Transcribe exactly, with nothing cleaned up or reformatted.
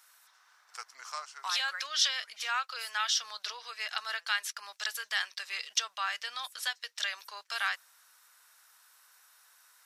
Я дуже дякую нашому другові американському президентові Джо Байдену за підтримку операції.